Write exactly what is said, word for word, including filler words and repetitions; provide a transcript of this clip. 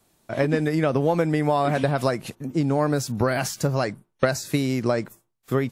And then, you know, the woman, meanwhile, had to have like enormous breasts to like breastfeed like three